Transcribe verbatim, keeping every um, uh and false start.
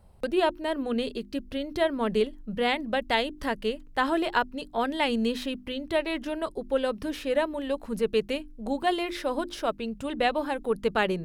যদি আপনার মনে একটি প্রিন্টার মডেল, ব্র্যান্ড বা টাইপ থাকে, তাহলে আপনি অনলাইনে সেই প্রিন্টারের জন্য উপলব্ধ সেরা মূল্য খুঁজে পেতে গুগলের সহজ শপিং টুল ব্যবহার করতে পারেন।